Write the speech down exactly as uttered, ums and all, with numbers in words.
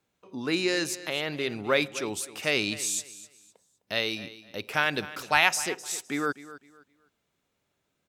Leah's and in Rachel's case, a, a kind of classic spiritual